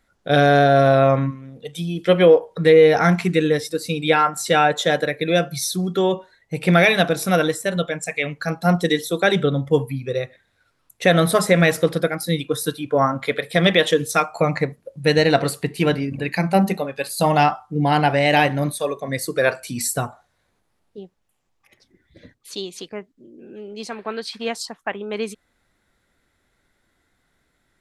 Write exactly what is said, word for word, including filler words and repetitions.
ehm, di proprio de- anche delle situazioni di ansia, eccetera, che lui ha vissuto e che magari una persona dall'esterno pensa che un cantante del suo calibro non può vivere. Cioè, non so se hai mai ascoltato canzoni di questo tipo anche, perché a me piace un sacco anche vedere la prospettiva di- del cantante come persona umana vera e non solo come super artista. Sì, sì, sì, che, mm, diciamo quando ci riesce a fare immedesimare